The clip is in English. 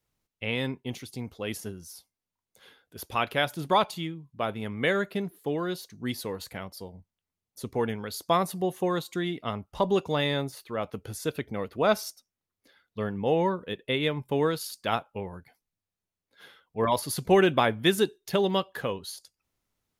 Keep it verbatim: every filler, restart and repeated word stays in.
and interesting places. This podcast is brought to you by the American Forest Resource Council, supporting responsible forestry on public lands throughout the Pacific Northwest. Learn more at a m forests dot org. We're also supported by Visit Tillamook Coast,